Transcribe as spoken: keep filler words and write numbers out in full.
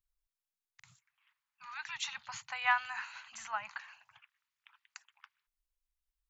Выключили постоянно. Дизлайк.